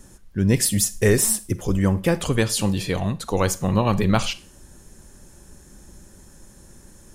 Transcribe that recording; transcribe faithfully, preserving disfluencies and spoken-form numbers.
Le Nexus S est produit en quatre versions différentes correspondant à des marchés.